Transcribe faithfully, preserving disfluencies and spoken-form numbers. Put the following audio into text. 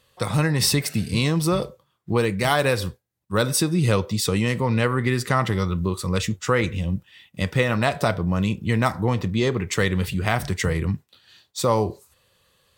the one hundred sixty M's up with a guy that's relatively healthy, so you ain't gonna never get his contract on the books unless you trade him, and paying him that type of money, you're not going to be able to trade him if you have to trade him. So